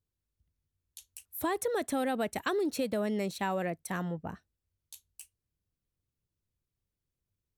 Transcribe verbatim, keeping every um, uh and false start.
Fatima Taura bata amince da wannan shawarar tamu ba.